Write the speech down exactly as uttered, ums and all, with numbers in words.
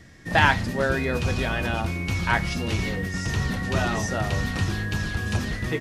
fact where your vagina actually is. Well, so